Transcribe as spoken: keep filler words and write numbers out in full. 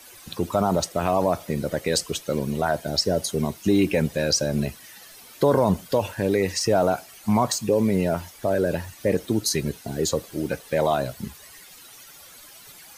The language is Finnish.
kun Kanadasta vähän avattiin tätä keskustelua, niin lähdetään sieltä suunnalta liikenteeseen, niin Toronto, eli siellä Max Domi ja Tyler Bertuzzi, nyt nämä isot uudet pelaajat, niin